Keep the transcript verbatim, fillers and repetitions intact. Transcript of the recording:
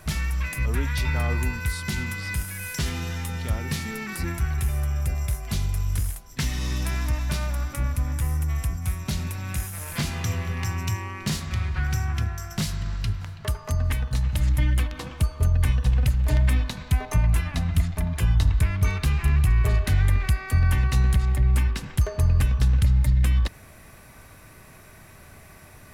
Original roots music. Can't refuse it.